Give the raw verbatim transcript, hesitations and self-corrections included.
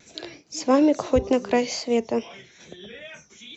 с вами хоть на край света